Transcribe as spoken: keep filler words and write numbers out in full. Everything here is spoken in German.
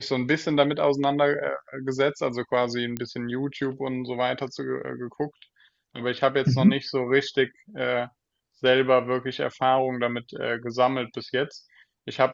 so ein bisschen damit auseinandergesetzt, also quasi ein bisschen YouTube und so weiter zu, äh, geguckt. Aber ich habe jetzt noch Mhm. nicht so richtig äh, selber wirklich Erfahrung damit äh, gesammelt bis jetzt. Ich habe